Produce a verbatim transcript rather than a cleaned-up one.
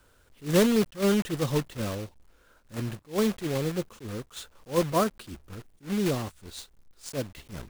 He then returned to the hotel, and going to one of the clerks or barkeeper in the office, said to him,